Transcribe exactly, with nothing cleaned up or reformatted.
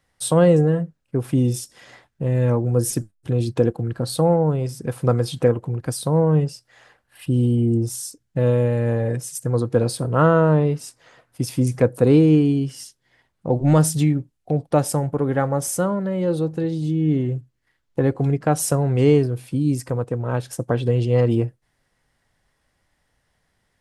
ações, né? Eu fiz é, algumas disciplinas de telecomunicações, é, fundamentos de telecomunicações, fiz é, sistemas operacionais, fiz física três, algumas de computação, programação, né? E as outras de telecomunicação mesmo, física, matemática, essa parte da engenharia.